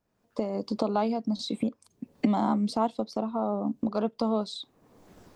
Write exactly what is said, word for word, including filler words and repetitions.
ت تطلّعيها تنشّفي ما مش عارفة بصراحة ما جرّبتهاش.